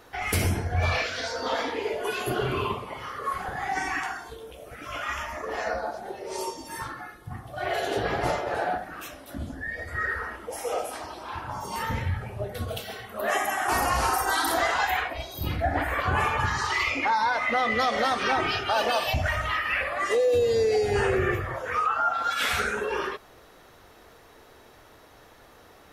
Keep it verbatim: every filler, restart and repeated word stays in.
Enam, enam, enam, enam, enam. Eh.